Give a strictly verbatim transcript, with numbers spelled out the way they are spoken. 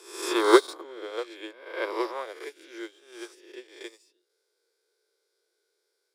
Elle rejoint la prestigieuse université de Tennessee.